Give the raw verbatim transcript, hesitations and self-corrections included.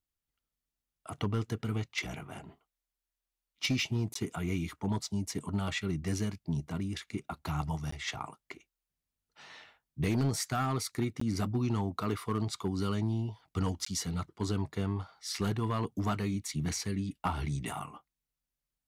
A to byl teprve červen. Číšníci a jejich pomocníci odnášeli dezertní talířky a kávové šálky. Damon stál skrytý za bujnou kalifornskou zelení, pnoucí se nad pozemkem, sledoval uvadající veselí a hlídal.